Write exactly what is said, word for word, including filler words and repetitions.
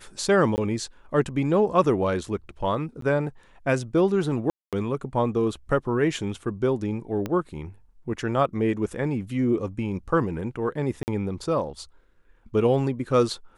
ceremonies are to be no otherwise looked upon than as builders and workmen look upon those preparations for building or working, which are not made with any view of being permanent or anything in themselves, but only because